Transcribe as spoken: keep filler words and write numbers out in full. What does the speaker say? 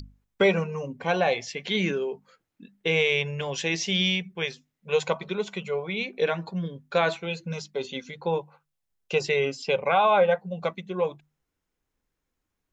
pero nunca la he seguido. Eh, no sé si, pues, los capítulos que yo vi eran como un caso en específico que se cerraba, era como un capítulo